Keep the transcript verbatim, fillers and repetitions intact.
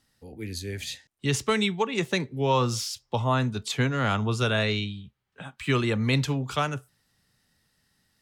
what we deserved. Yeah, Spoonie, what do you think was behind the turnaround? Was it a purely a mental kind of